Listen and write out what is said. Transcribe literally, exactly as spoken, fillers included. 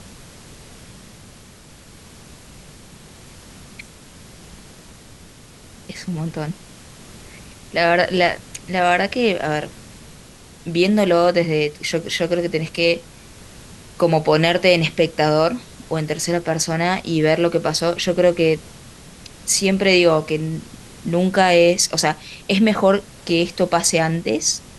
Es un montón. La verdad, la, la verdad que, a ver, viéndolo desde, yo, yo creo que tenés que como ponerte en espectador o en tercera persona y ver lo que pasó. Yo creo que siempre digo que n- nunca es, o sea, es mejor que esto pase antes